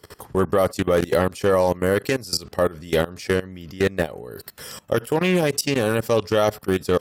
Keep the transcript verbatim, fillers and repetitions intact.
We're brought to you by the Armchair All-Americans as a part of the Armchair Media Network. Our twenty nineteen N F L Draft grades are